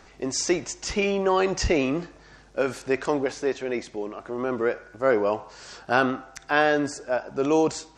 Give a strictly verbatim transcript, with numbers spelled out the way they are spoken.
In seat T nineteen of the Congress Theatre in Eastbourne. I can remember it very well. Um, and uh, the Lord